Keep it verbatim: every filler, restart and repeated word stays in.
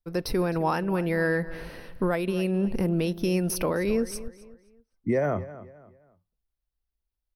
the two in one when you're writing and making stories? Yeah.